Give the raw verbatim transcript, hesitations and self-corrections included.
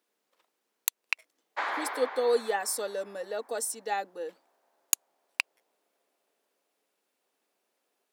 Kristotɔwo yia sɔleme le kɔsiɖagbe.